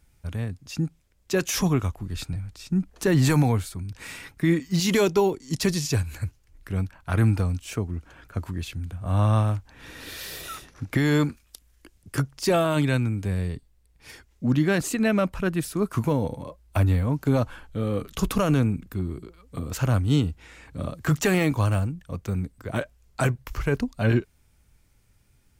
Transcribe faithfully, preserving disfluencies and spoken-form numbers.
진짜 추억을 갖고 계시네요. 진짜 잊어먹을 수 없는, 그 잊으려도 잊혀지지 않는 그런 아름다운 추억을 갖고 계십니다. 아, 그 극장이라는데 우리가 시네마 파라디소가 그거 아니에요. 그가 어, 토토라는 그 어, 사람이 어, 극장에 관한 어떤 그 알, 알프레도 알